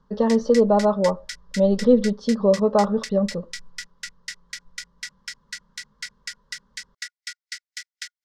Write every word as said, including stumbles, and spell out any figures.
caresser les Bavarois, mais les griffes du tigre reparurent bientôt.